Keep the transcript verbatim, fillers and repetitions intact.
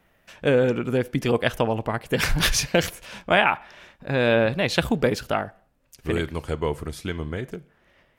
Uh, dat heeft Pieter ook echt al wel een paar keer tegen me gezegd. Maar ja, uh, nee, ze zijn goed bezig daar. Wil je ik. het nog hebben over een slimme meter?